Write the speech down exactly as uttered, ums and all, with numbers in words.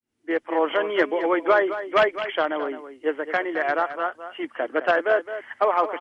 بێپڕۆژە نییە بۆ ئەوەی دوای دوای کشانەوەی هێزەکانی لە عێراقدا چی بکات بەتایبەت ئەو هاوکە